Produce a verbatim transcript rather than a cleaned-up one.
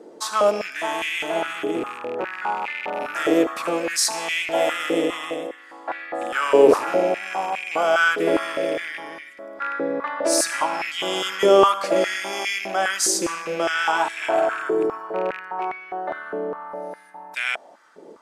전에 내 평생에 여호와를 섬기며 그 말씀만